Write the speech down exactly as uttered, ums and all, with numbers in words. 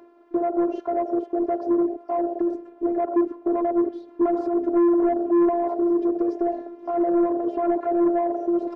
Negativ, negativ,